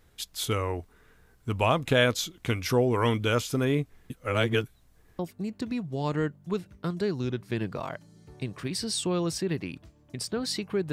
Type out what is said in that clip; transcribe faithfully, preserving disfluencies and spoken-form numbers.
So the bobcats control their own destiny, and I get need to be watered with undiluted vinegar. Increases soil acidity. It's no secret that